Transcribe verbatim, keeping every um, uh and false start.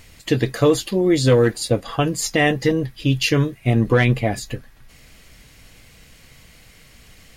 to the coastal resorts of Hunstanton, Heacham and Brancaster.